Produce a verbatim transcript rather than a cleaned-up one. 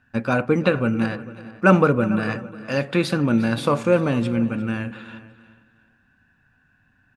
है, कारपेंटर बनना है, प्लम्बर बनना है, इलेक्ट्रिशियन बनना है, सॉफ्टवेयर मैनेजमेंट बनना है।